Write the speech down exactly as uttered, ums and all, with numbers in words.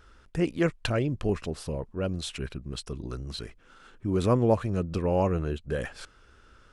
"Take your time, Postlethorpe," remonstrated Mister Lindsay, who was unlocking a drawer in his desk.